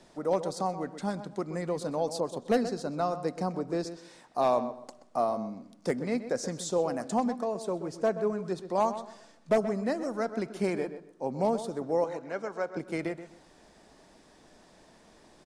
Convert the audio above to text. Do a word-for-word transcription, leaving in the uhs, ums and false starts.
With ultrasound, we're trying to put needles in all sorts of places, and now they come with this um, um, technique that seems so anatomical, so we start doing these blocks, but we never replicated, or most of the world had never replicated,